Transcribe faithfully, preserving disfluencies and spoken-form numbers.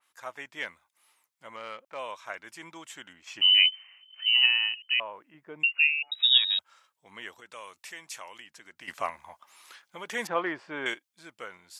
咖啡店，那么到海的京都去旅行，到一根，我们也会到天桥立这个地方哈。那么天桥立是日本